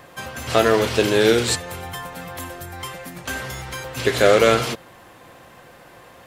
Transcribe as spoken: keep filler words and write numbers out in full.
Hunter with the news. Dakota.